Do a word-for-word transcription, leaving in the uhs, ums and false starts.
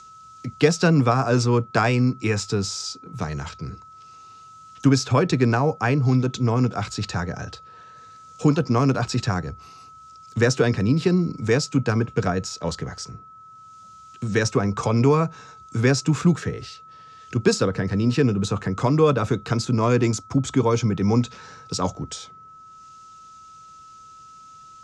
Gestern war also dein erstes Weihnachten. Du bist heute genau hundertneunundachtzig Tage alt. hundertneunundachtzig Tage. Wärst du ein Kaninchen, wärst du damit bereits ausgewachsen. Wärst du ein Kondor, wärst du flugfähig. Du bist aber kein Kaninchen und du bist auch kein Kondor, dafür kannst du neuerdings Pupsgeräusche mit dem Mund, das ist auch gut.